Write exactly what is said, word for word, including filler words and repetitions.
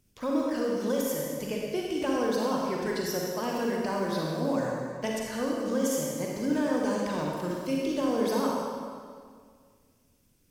Promo code LISTEN to get fifty dollars off your purchase of five hundred dollars or more. That's code LISTEN at Blue Nile dot com for fifty dollars off.